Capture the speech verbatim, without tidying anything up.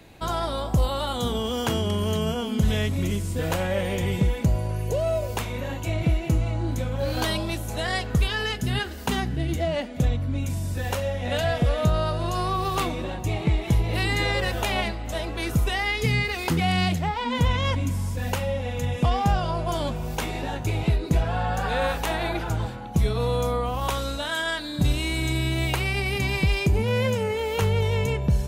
Oh, oh, oh, make me say it again, girl. Make me say, girl, girl, girl, yeah. Make me say oh, it again, it again. Make me say it again. Make me say oh, it again, girl. Yeah. You're all I need.